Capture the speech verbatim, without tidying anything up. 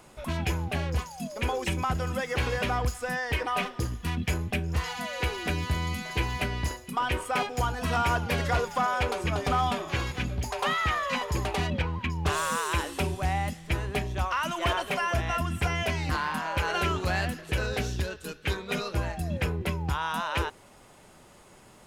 The most modern reggae flavor, I would say, you know. Man Sabu and his hard musical fans, you know. Alouette, Alouette style, I would say. Alouette, je te plumerai.